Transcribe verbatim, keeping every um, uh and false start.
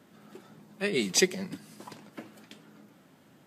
Hey, chicken.